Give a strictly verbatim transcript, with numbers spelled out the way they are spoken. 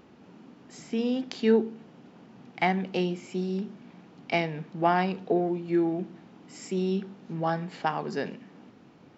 C Cube M A C and Y O U C one thousand